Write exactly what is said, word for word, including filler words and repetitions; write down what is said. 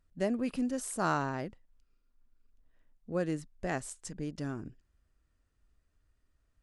Then we can decide what is best to be done.